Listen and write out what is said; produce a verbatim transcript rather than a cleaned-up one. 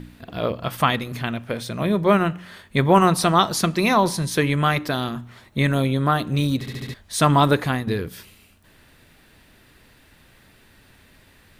a, a fighting kind of person, or you're born on you're born on some something else, and so you might uh, you know you might need some other kind of